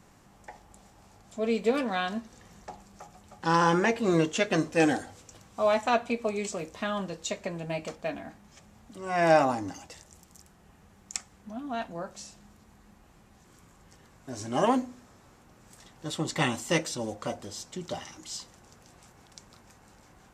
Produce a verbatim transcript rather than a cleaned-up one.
What are you doing, Ron? I'm uh, making the chicken thinner. Oh, I thought people usually pound the chicken to make it thinner. Well, I'm not. Well, that works. There's another one. This one's kind of thick, so we'll cut this two times.